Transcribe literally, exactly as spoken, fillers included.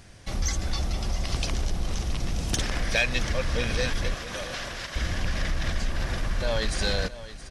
Standing on position. No, it's uh.